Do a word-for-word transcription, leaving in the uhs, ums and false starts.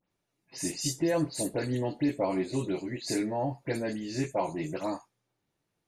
Ces citernes sont alimentées par les eaux de ruissellement canalisées par des drains.